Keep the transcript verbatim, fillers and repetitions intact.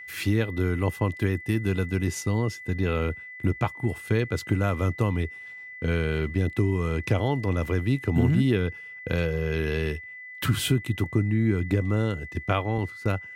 fier de l'enfant que tu as été, de l'adolescent, c'est-à-dire euh, le parcours fait, parce que là, vingt ans, mais euh, bientôt euh, quarante dans la vraie vie, comme on mm-hmm. dit, euh, euh, tous ceux qui t'ont connu, euh, gamin, tes parents, tout ça,